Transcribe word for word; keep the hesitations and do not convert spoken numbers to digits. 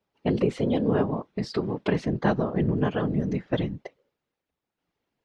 El diseño nuevo estuvo presentado en una reunión diferente.